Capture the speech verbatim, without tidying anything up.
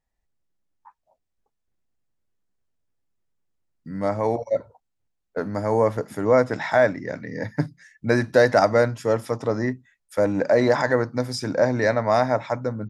ما هو ما هو في في الوقت الحالي يعني النادي بتاعي تعبان شويه الفتره دي، فاي حاجه بتنافس الاهلي انا معاها لحد ما